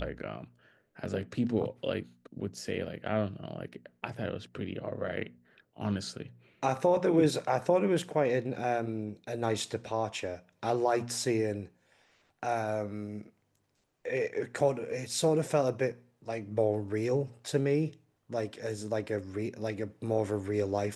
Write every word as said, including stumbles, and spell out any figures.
like um as like people like would say, like I don't know, like I thought it was pretty all right, honestly. I thought it was I thought it was quite an um a nice departure. I liked seeing it, it kind of, it sort of felt a bit like more real to me, like as like a re like a more of a real life